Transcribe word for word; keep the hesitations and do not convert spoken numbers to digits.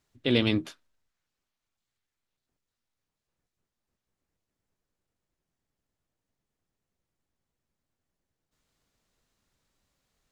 elemento.